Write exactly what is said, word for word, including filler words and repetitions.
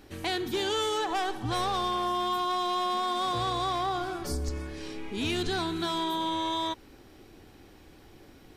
and you have lost. You don't know.